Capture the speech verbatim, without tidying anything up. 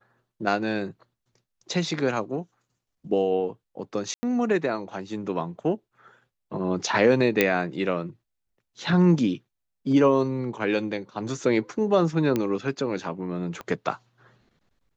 나는 채식을 하고 뭐 어떤 식물에 대한 관심도 많고 어, 자연에 대한 이런 향기 이런 관련된 감수성이 풍부한 소년으로 설정을 잡으면 좋겠다.